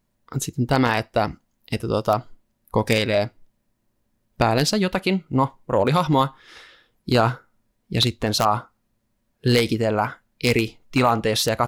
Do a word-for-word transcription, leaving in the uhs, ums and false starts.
sitten tämä, että, että tuota, kokeilee päällensä jotakin, no roolihahmoa, ja, ja sitten saa leikitellä eri tilanteissa ja